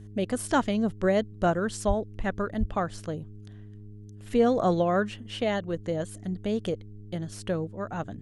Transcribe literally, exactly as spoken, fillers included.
Make a stuffing of bread, butter, salt, pepper, and parsley. Fill a large shad with this and bake it in a stove or oven.